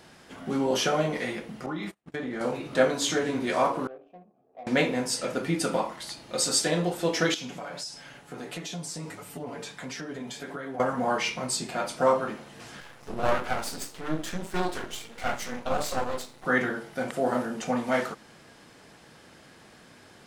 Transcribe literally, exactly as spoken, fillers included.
We will be showing a brief video demonstrating the operation and maintenance of the Pizza Box, a sustainable filtration device for the kitchen sink effluent contributing to the greywater marsh on Seacat's property. The water passes through two filters, capturing all solids greater than four hundred twenty microns.